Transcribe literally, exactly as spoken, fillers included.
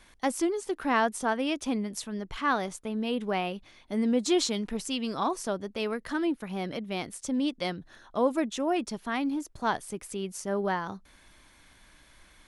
As soon as the crowd saw the attendants from the palace, they made way, and the magician, perceiving also that they were coming for him, advanced to meet them, overjoyed to find his plot succeed so well.